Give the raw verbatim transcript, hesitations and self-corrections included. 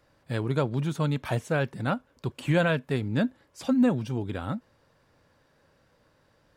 예, 우리가 우주선이 발사할 때나 또 귀환할 때 입는 선내 우주복이랑